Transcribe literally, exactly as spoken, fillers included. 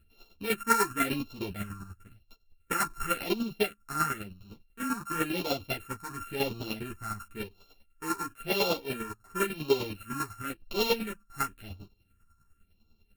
یه کار ظریفی رو بیان میکنه. در تعریف عدل این جمله در فلسفه بسیار معروف هست که اعطاء کل ذی حق حقه.